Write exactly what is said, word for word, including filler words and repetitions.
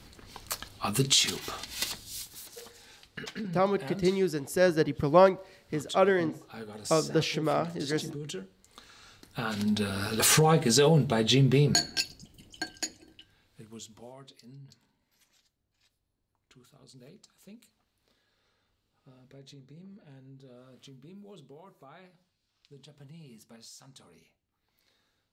of the tube. Talmud and continues and says that he prolonged his utterance of the Shema. Distributor. And uh, Lefroy is owned by Jim Beam. It was bought in two thousand eight, I think, uh, by Jim Beam. And uh, Jim Beam was bought by the Japanese, by Suntory.